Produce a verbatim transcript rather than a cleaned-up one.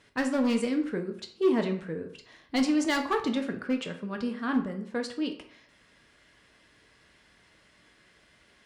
As Louisa improved, he had improved, and he was now quite a different creature from what he had been the first week.